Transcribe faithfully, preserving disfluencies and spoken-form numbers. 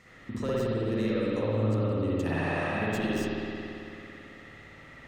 plays a new video, he opens up a new tab, which is